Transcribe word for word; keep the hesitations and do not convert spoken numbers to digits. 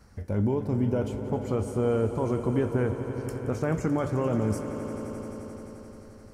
Tak było to widać poprzez to, że kobiety zaczynają przejmować rolę męską.